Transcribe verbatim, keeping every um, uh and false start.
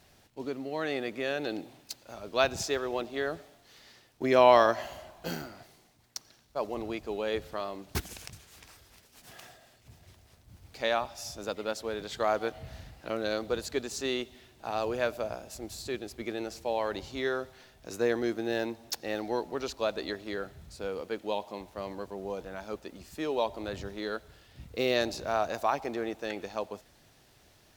Well, good morning again, and uh, glad to see everyone here. We are about one week away from chaos. Is that the best way to describe it? I don't know, but it's good to see. Uh, we have uh, some students beginning this fall already here as they are moving in, and we're we're just glad that you're here. So a big welcome from Riverwood, and I hope that you feel welcome as you're here. And uh, if I can do anything to help with